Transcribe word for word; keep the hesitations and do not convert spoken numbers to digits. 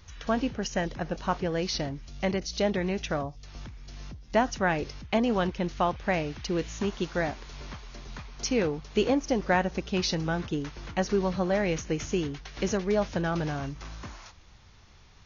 twenty percent of the population, and it's gender neutral. That's right, anyone can fall prey to its sneaky grip. two. The instant gratification monkey, as we will hilariously see, is a real phenomenon.